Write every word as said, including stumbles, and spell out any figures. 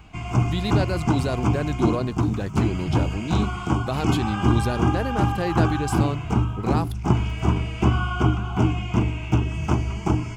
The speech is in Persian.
ویلی بعد از گذروندن دوران کودکی و نوجوانی و همچنین گذروندن مقطع دبیرستان رفت